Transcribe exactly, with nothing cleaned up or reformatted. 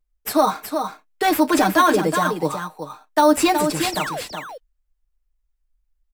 错错，对付不讲道理的家伙，刀尖子就是道理。